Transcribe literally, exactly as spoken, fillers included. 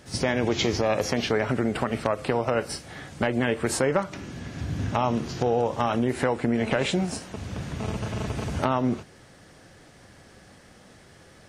standard, which is uh, essentially a one hundred twenty-five kilohertz magnetic receiver um, for uh, near field communications. Um,